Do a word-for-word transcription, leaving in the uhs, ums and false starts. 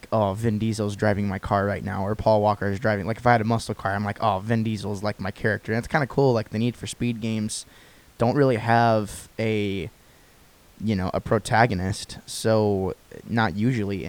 oh, Vin Diesel's driving my car right now, or Paul Walker is driving. Like, if I had a muscle car, I'm like, oh, Vin Diesel's like my character. And it's kind of cool. Like, the Need for Speed games don't really have a, you know, a protagonist. So, not usually